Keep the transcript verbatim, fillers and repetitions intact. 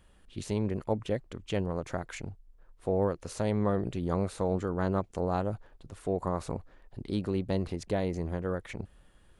She seemed an object of general attraction, for at the same moment a young soldier ran up the ladder to the forecastle, and eagerly bent his gaze in her direction.